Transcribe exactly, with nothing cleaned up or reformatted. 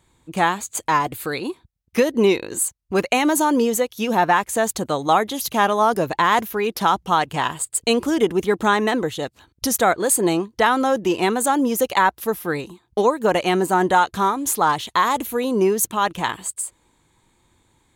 Podcasts ad-free? Good news! With Amazon Music, you have access to the largest catalog of ad-free top podcasts included with your Prime membership. To start listening, download the Amazon Music app for free or go to amazon.com slash ad-free news podcasts.